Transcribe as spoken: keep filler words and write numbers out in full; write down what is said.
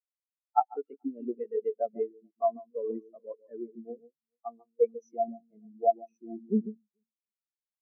After taking a look at the database, we found stories about Eric Mo, Ang Peng Siong, and Wang Shu.